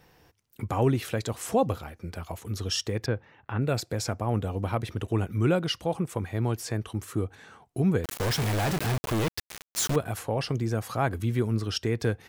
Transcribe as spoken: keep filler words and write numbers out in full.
baulich vielleicht auch vorbereiten darauf, unsere Städte anders, besser bauen. Darüber habe ich mit Roland Müller gesprochen vom Helmholtz-Zentrum für Umweltforschung. Er leitet ein Projekt zur Erforschung dieser Frage, wie wir unsere Städte